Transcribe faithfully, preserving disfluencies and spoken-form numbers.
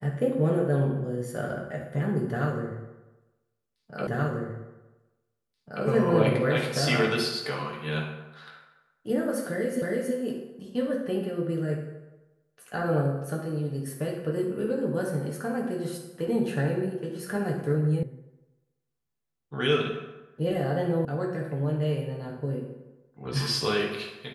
I think one of them was uh, at Family Dollar. Uh, Dollar. That was like one Oh, of I the c I worst can see where jobs. this is going, yeah. You know what's crazy? Crazy? You would think it would be like, I don't know, something you'd expect, but it, it really wasn't. It's kind of like they just they didn't train me. They just kind of like threw me in. Really? Yeah, I didn't know. I worked there for one day and then I quit. Was this like